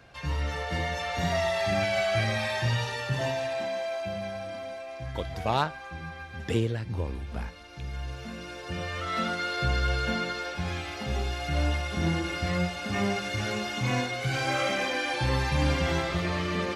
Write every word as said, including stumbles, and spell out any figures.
Kod dva bela goluba.